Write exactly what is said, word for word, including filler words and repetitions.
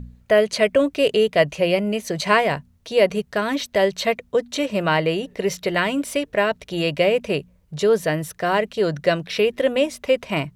तलछटों के एक अध्ययन ने सुझाया कि अधिकांश तलछट उच्च हिमालयी क्रिस्टलाइन से प्राप्त किए गए थे, जो ज़ंस्कार के उद्गम क्षेत्र में स्थित हैं।